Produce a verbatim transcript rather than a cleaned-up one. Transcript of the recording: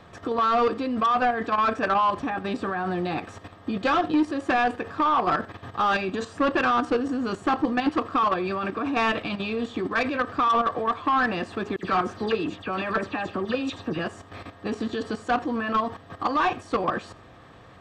to glow. It didn't bother our dogs at all to have these around their necks. You don't use this as the collar. Uh, you just slip it on. So this is a supplemental collar. You want to go ahead and use your regular collar or harness with your dog's leash. Don't ever attach a leash to this. This is just a supplemental, a light source.